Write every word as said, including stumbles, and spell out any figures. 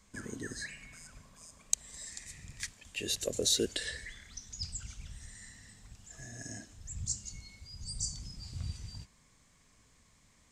There it is. Just opposite.